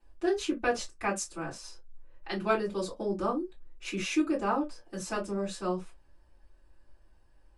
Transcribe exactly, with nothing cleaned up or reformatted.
Then she patched Kat's dress, and when it was all done, she shook it out and said to herself,